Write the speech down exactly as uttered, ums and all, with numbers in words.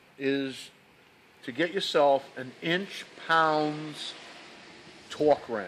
is to get yourself an inch pounds torque wrench.